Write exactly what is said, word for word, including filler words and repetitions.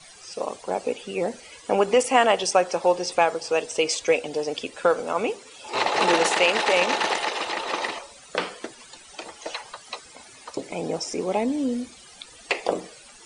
So I'll grab it here. And with this hand, I just like to hold this fabric so that it stays straight and doesn't keep curving on me. And do the same thing. And you'll see what I mean.